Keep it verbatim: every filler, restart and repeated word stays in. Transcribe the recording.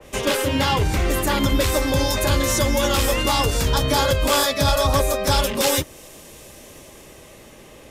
Stressing out, it's time to make a move, time to show what I'm about. I gotta grind, gotta hustle, gotta go.